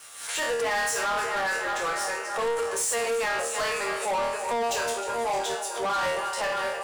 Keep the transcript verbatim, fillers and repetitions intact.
Should dance and automatic rejoicing, both the singing and the flaming form, effulgence with effulgence, blithe, tender,